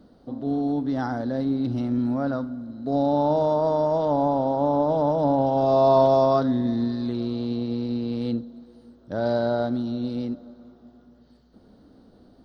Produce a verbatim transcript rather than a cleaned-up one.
المغضوب عليهم ولا الضالين آمين.